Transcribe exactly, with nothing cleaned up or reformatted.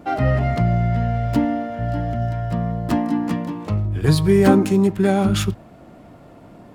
Лесбиянки не пляшут,